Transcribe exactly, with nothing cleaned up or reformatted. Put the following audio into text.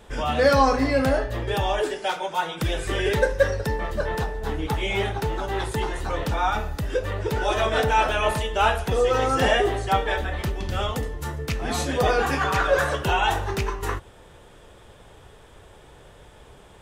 Meia horinha, né? Meia hora você tá com a barriguinha seca, bonitinha, não precisa se preocupar. Pode aumentar a velocidade se você quiser. Você aperta aqui no botão. Aí aumenta a velocidade.